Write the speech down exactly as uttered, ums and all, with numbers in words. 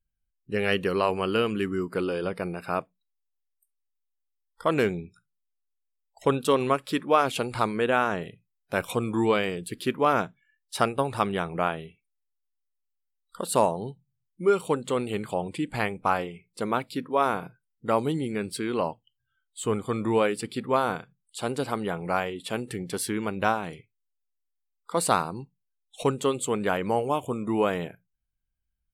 ยังไงเดี๋ยวเรามาเริ่มรีวิวกันเลยแล้วกันนะครับข้อหนึ่งคนจนมักคิดว่าฉันทำไม่ได้แต่คนรวยจะคิดว่าฉันต้องทำอย่างไรข้อสองเมื่อคนจนเห็นของที่แพงไปจะมักคิดว่าเราไม่มีเงินซื้อหรอกส่วนคนรวยจะคิดว่าฉันจะทำอย่างไรฉันถึงจะซื้อมันได้ข้อสามคนจนส่วนใหญ่มองว่าคนรวย